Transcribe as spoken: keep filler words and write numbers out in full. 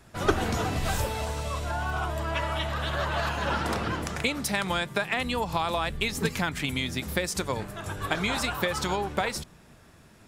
In Tamworth, the annual highlight is the Country Music Festival, a music festival based